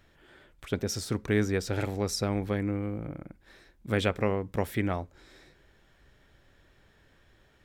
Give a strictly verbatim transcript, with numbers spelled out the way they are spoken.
Portanto, essa surpresa e essa revelação vem, no, vem já para o, para o final.